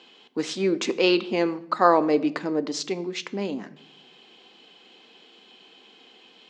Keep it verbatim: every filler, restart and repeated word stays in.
With you to aid him, Carl may become a distinguished man.